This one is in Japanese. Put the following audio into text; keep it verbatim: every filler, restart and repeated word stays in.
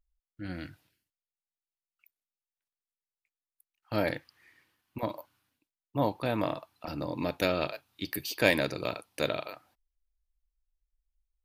うん。はい。まあ、まあ、岡山、あの、また行く機会などがあったら、